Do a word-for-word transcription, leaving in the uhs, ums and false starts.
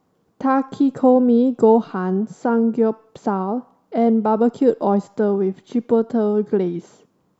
Takikomi Gohan Samgyeopsal and Barbecued Oyster with Chipotle Glaze